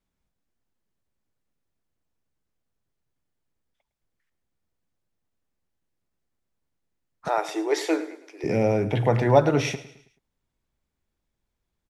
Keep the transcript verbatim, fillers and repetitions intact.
Ah sì, questo eh, per quanto riguarda lo sci...